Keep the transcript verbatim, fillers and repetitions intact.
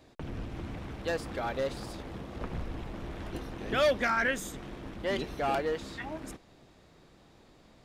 Yes, goddess. Yes, Go, goddess! Yes, goddess.